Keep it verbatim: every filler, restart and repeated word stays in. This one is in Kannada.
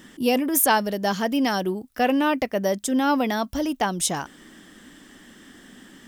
ಎರಡು ಸಾವಿರದ ಹದಿನಾರು ಕರ್ನಾಟಕದ ಚುನಾವಣಾ ಫಲಿತಾಂಶ.